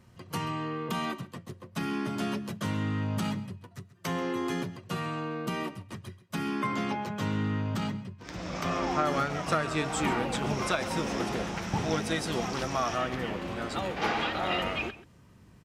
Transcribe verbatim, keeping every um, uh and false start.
拍完《再见巨人》之后再次合作，不过这一次我不能骂他，因为我同样是。